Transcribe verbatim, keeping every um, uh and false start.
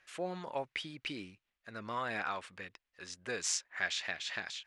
Form of P P in the Maya alphabet is this hash hash hash.